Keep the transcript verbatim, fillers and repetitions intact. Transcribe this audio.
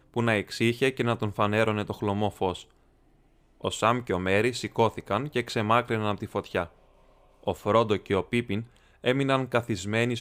που να εξήχε και να τον φανέρωνε το χλωμό φως. Ο Σαμ και ο Μέρι σηκώθηκαν και ξεμάκρυναν από τη φωτιά. Ο Φρόντο και ο Πίπιν έμειναν καθισμένοι